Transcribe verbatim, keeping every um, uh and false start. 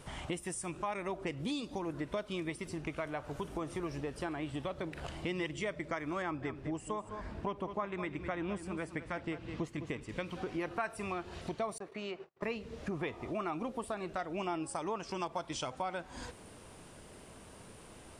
Este să-mi pară rău că dincolo de toate investițiile pe care le-a făcut Consiliul Județean aici, de toată energia pe care noi am depus-o, protocoalele medicale nu sunt respectate cu strictețe. Pentru că, iertați-mă, puteau să fie trei chiuvete. Una în grupul sanitar, una în salon și una poate și afară.